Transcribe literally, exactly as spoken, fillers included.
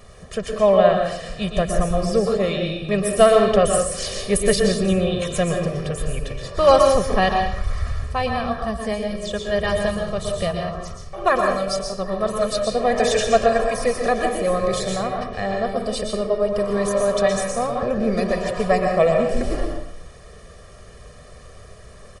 przedszkole i tak samo zuchy, i, więc cały czas jesteśmy z nimi i chcemy w tym uczestniczyć. Było super. Fajna okazja jest, żeby razem pośpiewać. Bardzo nam się podoba, bardzo nam się podoba i to się już chyba trochę wpisuje w tradycję Łagiszyna. Na pewno się podoba, bo integruje społeczeństwo. Lubimy takie śpiewanie kolęd.